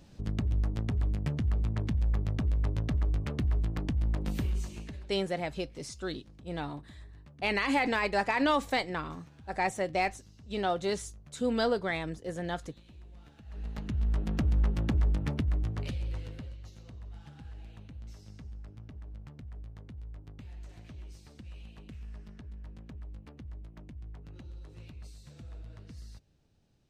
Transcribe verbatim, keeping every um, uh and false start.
Things that have hit the street, you know, and I had no idea. Like, I know fentanyl. Like I said, that's, you know, just two milligrams is enough to.